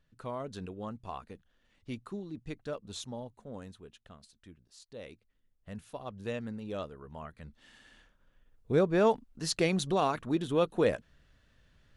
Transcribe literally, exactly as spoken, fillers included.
cards into one pocket, he coolly picked up the small coins which constituted the stake and fobbed them in the other, remarking, "Well, Bill, this game's blocked. We'd as well quit."